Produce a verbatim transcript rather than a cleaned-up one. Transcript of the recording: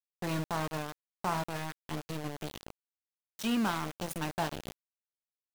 grandfather, father, and human being. G-Mom is my buddy.